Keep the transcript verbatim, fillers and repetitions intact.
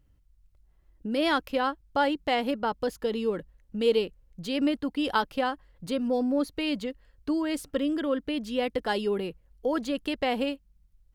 में आखेआ भाई पैहे बापस करी ओड़ मेरे जे में तुकी आखेआ जे मोमोस भेज तू एह् स्प्रिंग रोल भेजियै टकाई ओड़े ओह् जेह्‌के पैहे